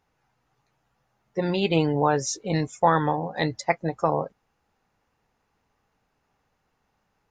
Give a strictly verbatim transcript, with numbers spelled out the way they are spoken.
The meeting was informal and technical.